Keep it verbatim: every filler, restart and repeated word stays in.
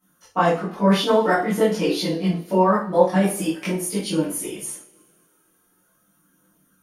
by proportional representation in four multi-seat constituencies.